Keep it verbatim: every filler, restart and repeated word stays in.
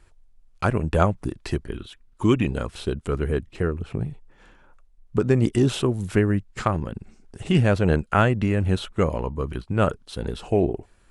"I don't doubt the tip is good enough," said Featherhead carelessly. "But then he is so very common. He hasn't an idea in his skull above his nuts and his hole."